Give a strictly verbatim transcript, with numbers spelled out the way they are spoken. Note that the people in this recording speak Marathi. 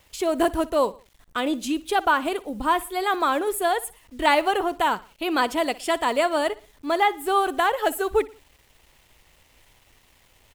शोधत होतो आणि जीपच्या बाहेर उभा असलेला माणूसच ड्रायव्हर होता हे माझ्या लक्षात आल्यावर मला जोरदार हसू फुट